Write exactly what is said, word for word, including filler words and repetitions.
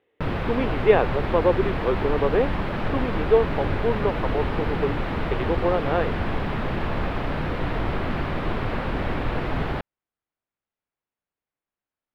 তুমি নিজে আঘাত পাবা বুলি ভয় কৰাৰ বাবে তুমি নিজৰ সম্পূৰ্ণ সামৰ্থ্য অনুসৰি খেলিব পৰা নাই।